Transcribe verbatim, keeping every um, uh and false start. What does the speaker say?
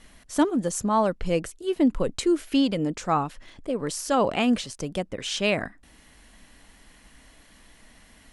Some of the smaller pigs even put two feet in the trough. They were so anxious to get their share.